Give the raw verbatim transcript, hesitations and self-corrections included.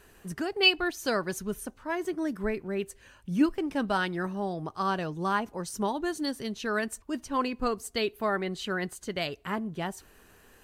Good Neighbor Service with surprisingly great rates. You can combine your home, auto, life, or small business insurance with Tony Pope State Farm Insurance today. And guess what?